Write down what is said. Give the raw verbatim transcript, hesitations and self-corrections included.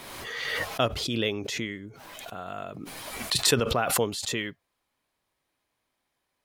appealing to um, to the platforms to